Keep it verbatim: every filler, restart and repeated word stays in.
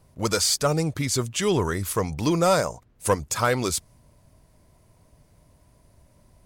with a stunning piece of jewelry from Blue Nile. From timeless